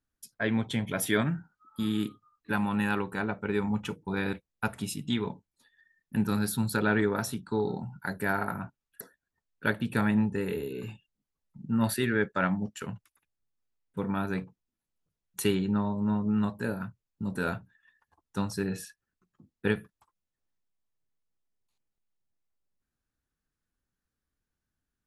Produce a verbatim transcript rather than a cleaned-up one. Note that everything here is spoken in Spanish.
hay mucha inflación y la moneda local ha perdido mucho poder adquisitivo. Entonces, un salario básico acá prácticamente no sirve para mucho, por más de, sí, no, no, no te da, no te da. Entonces, pre-